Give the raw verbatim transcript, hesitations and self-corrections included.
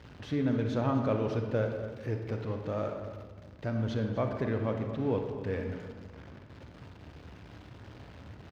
siinä mielessä hankaluus, että, että tuota, tämmöisen bakteriofagituotteen